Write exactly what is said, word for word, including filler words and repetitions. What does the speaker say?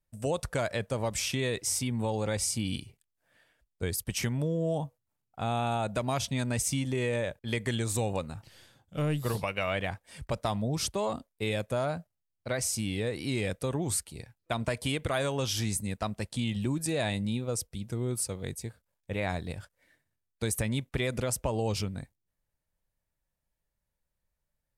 водка — это вообще символ России. То есть почему а, домашнее насилие легализовано, Ой. грубо говоря? Потому что это Россия и это русские. Там такие правила жизни, там такие люди, они воспитываются в этих реалиях. То есть они предрасположены.